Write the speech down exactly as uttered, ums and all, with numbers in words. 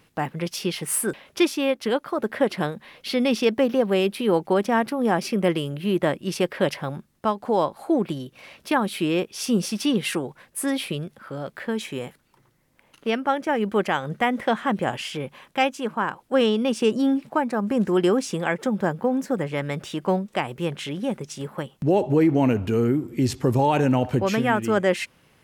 百分之七十四。这些折扣的课程是那些被列为具有国家重要性的领域的一些课程，包括护理、教学、信息技术、咨询和科学。联邦教育部长丹特汉表示，该计划为那些因冠状病毒流行而中断工作的人们提供改变职业的机会。What we want to do is provide an opportunity. 我们要做的是